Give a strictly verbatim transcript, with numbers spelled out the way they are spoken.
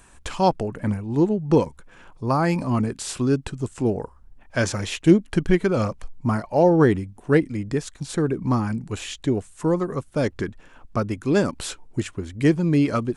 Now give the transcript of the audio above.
toppled and a little book lying on it slid to the floor. As I stooped to pick it up, my already greatly disconcerted mind was still further affected by the glimpse which was given me of it